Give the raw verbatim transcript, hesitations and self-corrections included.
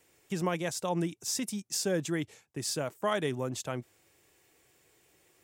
He's my guest on the City Surgery this uh, Friday lunchtime.